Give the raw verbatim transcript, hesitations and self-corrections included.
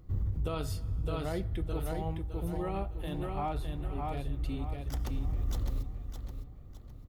Thus, the thus, right to the perform, right to perform Umrah and Hajj and Hajj guaranteed. guaranteed.